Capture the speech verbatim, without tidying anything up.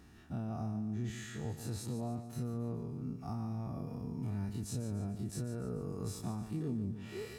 a můžeš odcestovat a vrátit se, vrátit se zpátky domů.